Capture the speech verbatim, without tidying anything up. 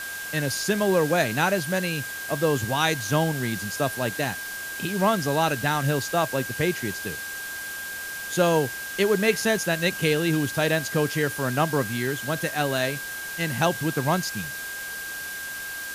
in a similar way. Not as many of those wide zone reads and stuff like that. He runs a lot of downhill stuff like the Patriots do. So it would make sense that Nick Caley, who was tight ends coach here for a number of years, went to L A and helped with the run scheme.